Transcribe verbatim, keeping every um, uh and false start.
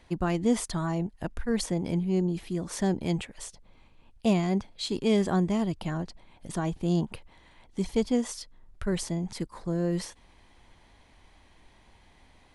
by this time a person in whom you feel some interest, and she is on that account, as I think, the fittest person to close